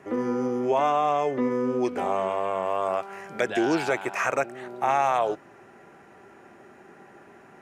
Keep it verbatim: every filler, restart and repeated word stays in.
واو دا بدي وجهك يتحرك آو.